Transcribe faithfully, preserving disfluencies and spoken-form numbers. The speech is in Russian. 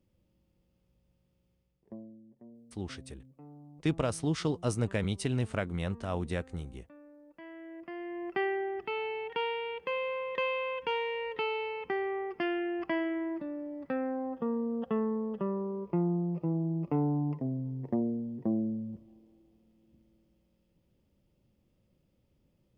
Слушатель, ты прослушал ознакомительный фрагмент аудиокниги.